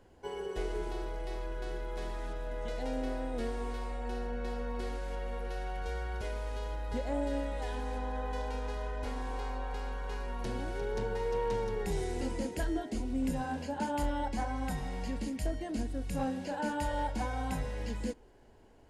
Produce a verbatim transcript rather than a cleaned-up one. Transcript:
Intentando tu mirada, yo siento que me hace falta.